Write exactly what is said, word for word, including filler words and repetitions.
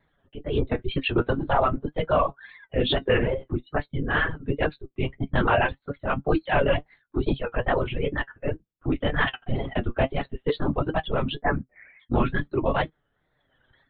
takie zajęcia, gdy się przygotowywałam do tego, żeby pójść właśnie na Wydział Sztuk Pięknych, na malarstwo chciałam pójść, ale później się okazało, że jednak pójdę na edukację artystyczną, bo zobaczyłam, że tam można spróbować